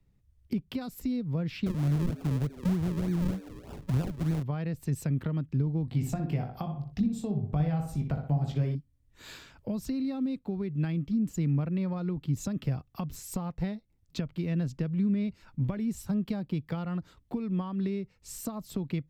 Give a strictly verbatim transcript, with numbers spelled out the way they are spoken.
इक्यासी वर्षीय महिला की मृत्यु हो गई है। राज्य में वायरस से संक्रमित लोगों की संख्या अब तीन सौ बयासी तक पहुंच गई। ऑस्ट्रेलिया में कोविड उन्नीस से मरने वालों की संख्या अब सात है, जबकि एन एस डब्ल्यू में बड़ी संख्या के कारण कुल मामले सात सौ के